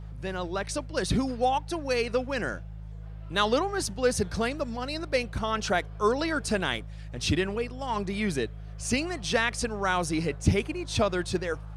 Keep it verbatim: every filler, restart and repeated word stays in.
than Alexa Bliss, who walked away the winner. Now, Little Miss Bliss had claimed the Money in the Bank contract earlier tonight, and she didn't wait long to use it. Seeing that Jax and Rousey had taken each other to their